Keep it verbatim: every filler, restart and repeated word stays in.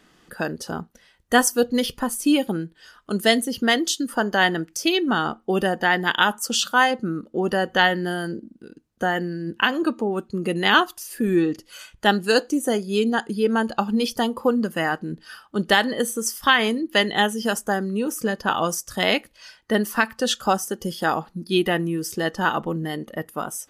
könnte. Das wird nicht passieren. Und wenn sich Menschen von deinem Thema oder deiner Art zu schreiben oder deine, deinen Angeboten genervt fühlt, dann wird dieser jena, jemand auch nicht dein Kunde werden. Und dann ist es fein, wenn er sich aus deinem Newsletter austrägt, denn faktisch kostet dich ja auch jeder Newsletter-Abonnent etwas.